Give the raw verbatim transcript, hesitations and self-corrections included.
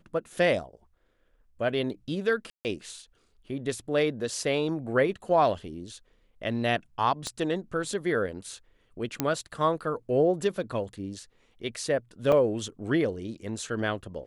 but fail. But in either case, he displayed the same great qualities and that obstinate perseverance which must conquer all difficulties except those really insurmountable.